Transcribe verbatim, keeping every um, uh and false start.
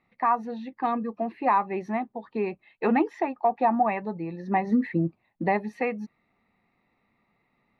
casas de câmbio confiáveis, né? Porque eu nem sei qual que é a moeda deles, mas enfim, deve ser